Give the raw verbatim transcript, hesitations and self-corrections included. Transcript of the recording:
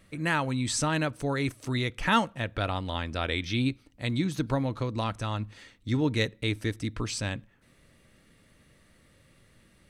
Now, when you sign up for a free account at bet online dot a g and use the promo code LOCKEDON, you will get a fifty percent